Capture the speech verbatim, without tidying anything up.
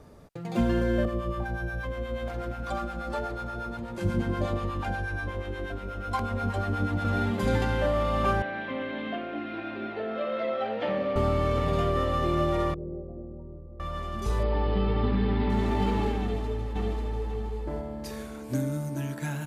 눈을